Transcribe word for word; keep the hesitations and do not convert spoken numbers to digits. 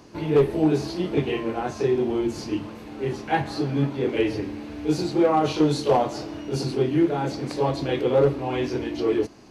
They fall asleep again when I say the word sleep. It's absolutely amazing. This is where our show starts. This is where you guys can start to make a lot of noise and enjoy yourself.